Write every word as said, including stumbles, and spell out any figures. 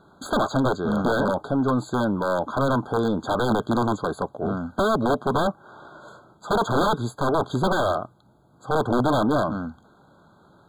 다 마찬가지예요. 네. 뭐, 캠 존슨, 뭐, 카메론 페인, 자벨 맥기론 선수가 있었고, 음. 또 무엇보다 서로 전략이 비슷하고 기세가 서로 동등하면, 음.